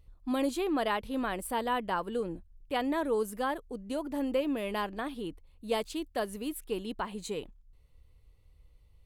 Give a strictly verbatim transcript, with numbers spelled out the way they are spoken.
म्हणजे मराठी माणसाला डावलून त्यांना रोजगार उद्योगधंदे मिळणार नाहीत याची तजवीज केली पाहिजे.